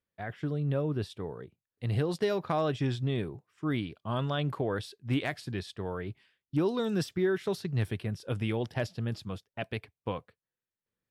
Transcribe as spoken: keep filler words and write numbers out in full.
actually know the story. In Hillsdale College's new, free, online course, The Exodus Story, you'll learn the spiritual significance of the Old Testament's most epic book.